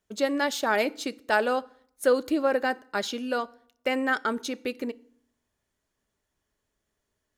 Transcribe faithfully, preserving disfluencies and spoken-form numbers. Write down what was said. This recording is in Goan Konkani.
जेन्ना शाळेंत शिकतालो चवथी वर्गांत आशिल्लो तेन्ना आमची पिकनीक